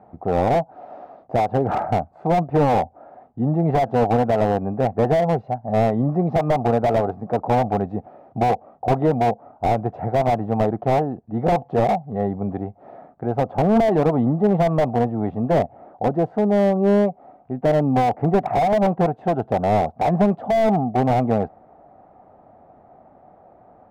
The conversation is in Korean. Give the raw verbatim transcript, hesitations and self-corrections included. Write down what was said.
있고요. 자, 저희가 수험표 인증샷 제가 보내달라고 했는데, 내 잘못이야. 예, 인증샷만 보내달라고 그랬으니까 그거만 보내지. 뭐, 거기에 뭐, 아, 근데 제가 말이죠. 막 이렇게 할 리가 없죠. 예, 이분들이. 그래서 정말 여러분 인증샷만 보내주고 계신데, 어제 수능이 일단은 뭐 굉장히 다양한 형태로 치러졌잖아요. 난생 처음 보는 환경에서.